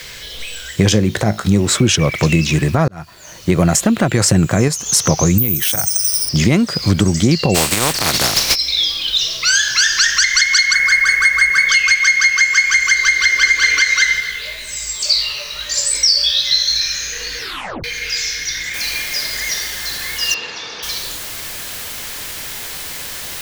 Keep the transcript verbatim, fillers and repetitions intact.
Jeżeli ptak nie usłyszy odpowiedzi rywala, jego następna piosenka jest spokojniejsza. Dźwięk w drugiej połowie opada.